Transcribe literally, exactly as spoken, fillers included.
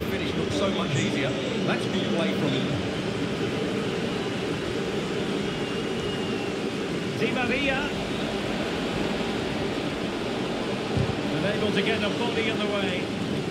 Finish looks so much easier. That's good play from him. Di Maria. And able to get a body in the way.